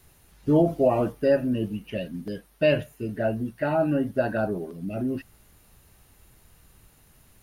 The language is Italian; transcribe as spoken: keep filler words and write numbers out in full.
Dopo alterne vicende perse Gallicano e Zagarolo, ma riuscì